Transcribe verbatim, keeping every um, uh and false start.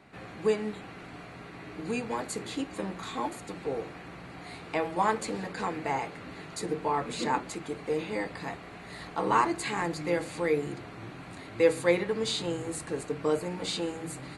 when we want to keep them comfortable and wanting to come back to the barbershop to get their hair cut. A lot of times they're afraid. They're afraid of the machines because the buzzing machines